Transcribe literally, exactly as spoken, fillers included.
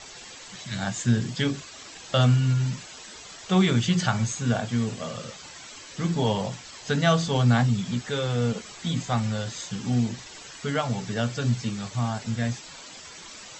啊，是就嗯都有去尝试啊，就呃如果真要说哪里一个地方的食物会让我比较震惊的话，应该是